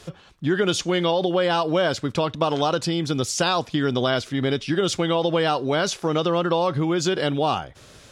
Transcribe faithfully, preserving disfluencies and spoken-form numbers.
you're going to swing all the way out west. We've talked about a lot of teams in the South here in the last few minutes. You're going to swing all the way out west for another underdog. Who is it and why?